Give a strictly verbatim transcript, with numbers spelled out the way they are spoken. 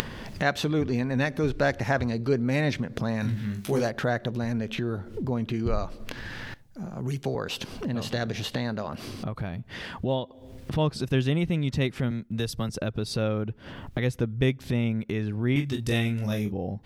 Absolutely, and, and that goes back to having a good management plan mm-hmm. for that tract of land that you're going to uh, uh, reforest and okay. establish a stand on. Okay. Well, folks, if there's anything you take from this month's episode, I guess the big thing is read the dang label.